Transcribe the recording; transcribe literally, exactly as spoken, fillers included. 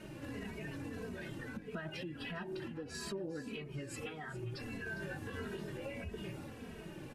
But he kept the sword in his hand.